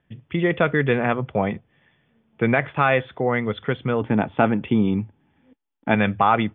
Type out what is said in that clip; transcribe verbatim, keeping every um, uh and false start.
P J Tucker didn't have a point. The next highest scoring was Chris Middleton at seventeen. And then Bobby